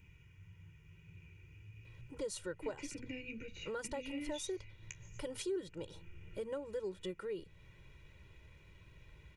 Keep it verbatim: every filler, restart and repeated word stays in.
This request, must I confess it, confused me in no little degree.